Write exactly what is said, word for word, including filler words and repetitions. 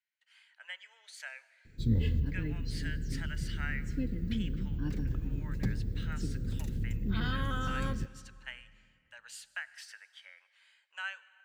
And then you also go on to tell us how people, mourners, pass the coffin in thousands to pay their respects to the king. Now,